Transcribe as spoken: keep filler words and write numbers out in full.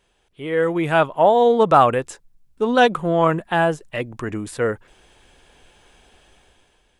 Here we have all about it. The Leghorn as egg producer.